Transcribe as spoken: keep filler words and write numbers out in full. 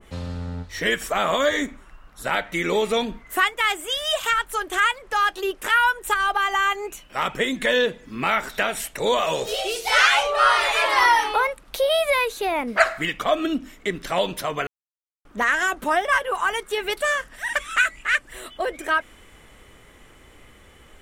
Schiff Ahoi, sagt die Losung. Fantasie, Herz und Hand, dort liegt Traumzauberland. Rapinkel, mach das Tor auf. Die Steinbeute! Und Kieselchen. Willkommen im Traumzauberland. Lara Polder, du ollet Gewitter. Und Rap...